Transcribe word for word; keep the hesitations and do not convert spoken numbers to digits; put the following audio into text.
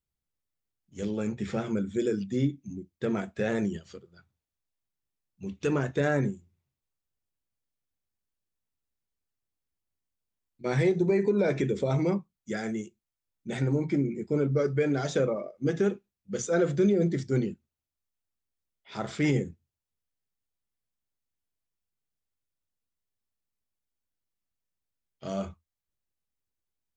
يلا انت فاهم الفلل دي مجتمع تاني يا فردان. مجتمع تاني. ما هي دبي كلها كده فاهمة يعني. نحن ممكن يكون البعد بيننا عشرة متر، بس انا في دنيا وانت في دنيا. حرفيا. اه.